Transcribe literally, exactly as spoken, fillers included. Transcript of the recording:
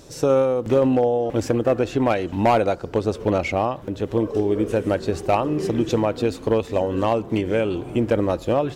Să dăm o însemnătate și mai mare, dacă pot să spun așa, începând cu ediția din acest an, să ducem acest cross la un alt nivel internațional.